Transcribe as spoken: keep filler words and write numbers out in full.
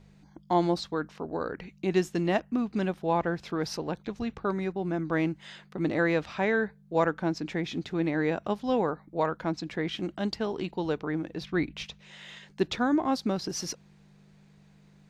almost word for word. It is the net movement of water through a selectively permeable membrane from an area of higher water concentration to an area of lower water concentration until equilibrium is reached. The term osmosis is